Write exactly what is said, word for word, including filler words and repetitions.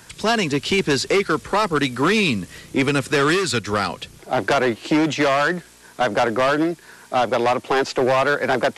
planning to keep his acre property green, even if there is a drought. I've got a huge yard, I've got a garden, I've got a lot of plants to water, and I've got